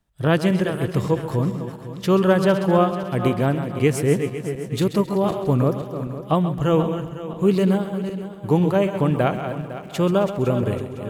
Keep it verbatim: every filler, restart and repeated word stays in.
ᱨᱟᱡᱮᱱᱫᱨᱚ ᱮᱛᱚᱦᱚᱵ ᱠᱷᱚᱱ ᱪᱳᱞ ᱨᱟᱡᱟ ᱠᱚᱣᱟᱜ ᱟᱹᱰᱤᱜᱟᱱ ᱜᱮᱥᱮ ᱡᱚᱛᱚ ᱠᱚᱣᱟᱜ ᱯᱚᱱᱚᱛ ᱟᱢᱵᱷᱨᱟᱹᱣ ᱦᱩᱭᱞᱮᱱᱟ ᱜᱚᱝᱜᱟᱭᱠᱳᱱᱰᱟ ᱪᱳᱞᱟᱯᱩᱨᱚᱢ ᱨᱮ ᱾